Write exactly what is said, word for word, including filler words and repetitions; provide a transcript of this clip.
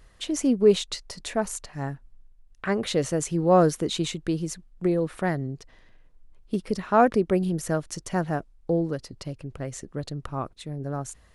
much as he wished to trust her, anxious as he was that she should be his real friend, he could hardly bring himself to tell her all that had taken place at Rutton Park during the last